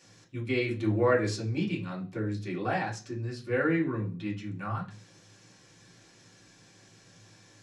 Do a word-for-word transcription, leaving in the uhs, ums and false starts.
You gave Duartes a meeting on Thursday last in this very room, did you not?